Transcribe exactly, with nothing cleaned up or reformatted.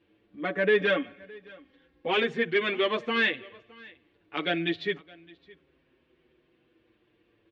mechanism, policy driven व्यवस्थाएं अगर निश्चित